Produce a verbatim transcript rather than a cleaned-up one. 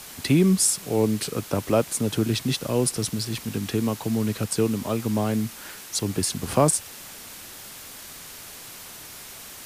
Teams und äh, da bleibt es natürlich nicht aus, dass man sich mit dem Thema Kommunikation im Allgemeinen so ein bisschen befasst.